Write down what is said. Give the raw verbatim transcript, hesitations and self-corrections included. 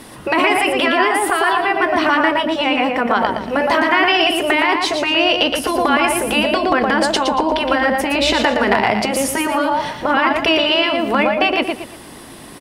महज ग्यारह साल में मंधाना ने किया यह कमाल। मंधाना ने इस मैच में एक सौ बाईस गेंदों पर दस चौकों की मदद से शतक बनाया, जिससे वह भारत के लिए वनडे के